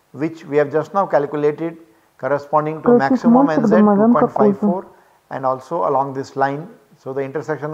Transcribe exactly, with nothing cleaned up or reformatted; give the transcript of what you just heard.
which we have just now calculated corresponding to maximum N Z two point five four and also along this line. So, the intersection